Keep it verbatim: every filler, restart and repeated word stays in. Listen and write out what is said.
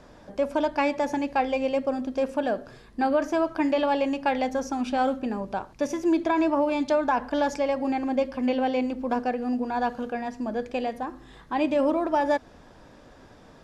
ते फलक काही तासांनी काढले गेले, परंतु ते फलक नगरसेवक खंडेलवाल काढल्याचा संशय आरोपी नव्हता. तसेच मित्र आणि भाऊ यांच्यावर दाखल असलेल्या गुन्ह्यांमध्ये खंडेलवाल यांनी पुढाकार घेऊन गुन्हा दाखल करण्यास मदत केल्याचा आणि देहू रोड बाजार